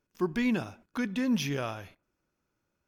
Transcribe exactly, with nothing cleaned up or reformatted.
Verbena, Goodingii.